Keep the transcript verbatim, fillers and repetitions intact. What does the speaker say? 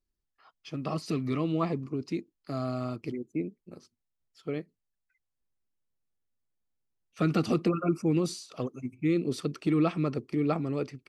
عشان تحصل جرام واحد بروتين آه كرياتين بس. سوري. فانت تحط بقى ألف ونص او ألفين قصاد كيلو لحمه. طب كيلو اللحمه دلوقتي